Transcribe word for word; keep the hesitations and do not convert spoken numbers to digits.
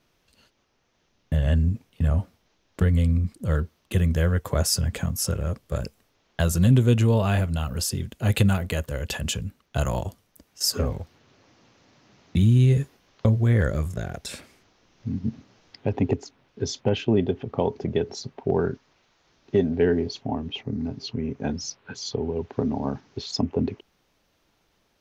and, you know, bringing or getting their requests and accounts set up. But as an individual, I have not received, I cannot get their attention at all. So be aware of that. Mm-hmm. I think it's especially difficult to get support in various forms from NetSuite as a solopreneur. It's something to keep.